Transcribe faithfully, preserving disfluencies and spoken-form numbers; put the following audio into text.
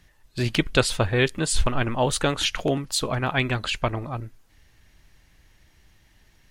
Sie gibt das Verhältnis von einem Ausgangsstrom zu einer Eingangsspannung an.